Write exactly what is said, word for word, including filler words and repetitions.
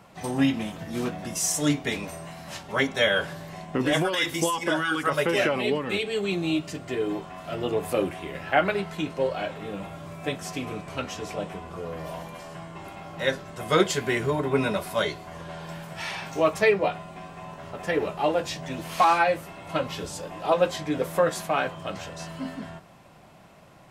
believe me, you would be sleeping right there. It would be more like flopping around like a fish again. out of water. Maybe we need to do a little vote here. How many people, uh, you know, think Stephen punches like a girl? If the vote should be who would win in a fight. Well, I'll tell you what. I'll tell you what. I'll let you do five punches. I'll let you do the first five punches.